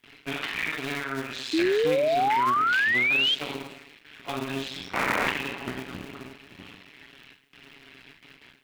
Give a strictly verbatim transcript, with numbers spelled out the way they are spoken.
on this